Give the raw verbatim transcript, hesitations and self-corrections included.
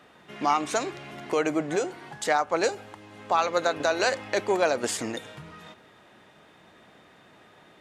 మాంసం, కోడిగుడ్లు, చేపలు, పాల పదార్థాల్లో ఎక్కువగా లభిస్తుంది.